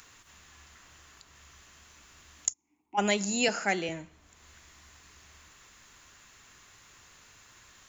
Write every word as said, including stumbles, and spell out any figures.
понаехали